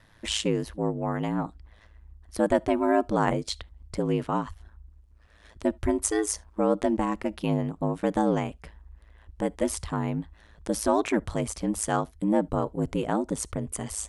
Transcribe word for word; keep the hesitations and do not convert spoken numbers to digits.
Their shoes were worn out, so that they were obliged to leave off. The princes rowed them back again over the lake, but this time the soldier placed himself in the boat with the eldest princess,